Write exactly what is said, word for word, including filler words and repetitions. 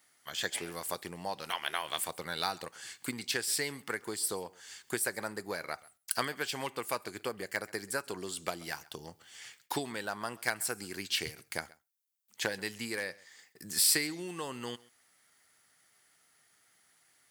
ma Shakespeare va fatto in un modo, no ma no, va fatto nell'altro, quindi c'è sempre questo, questa grande guerra. A me piace molto il fatto che tu abbia caratterizzato lo sbagliato come la mancanza di ricerca, cioè del dire, se uno non